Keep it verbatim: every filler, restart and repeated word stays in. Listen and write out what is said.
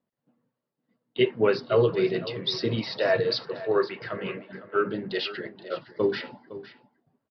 It was elevated to city status before becoming an urban district of Foshan.